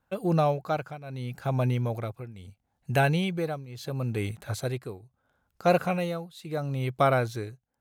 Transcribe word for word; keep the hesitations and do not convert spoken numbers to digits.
उनाव कारखानानि खामानि मावग्राफोरनि दानि बेरामनि सोमोन्दै थासारिखौ कारखानायाव सिगांनि पाराजो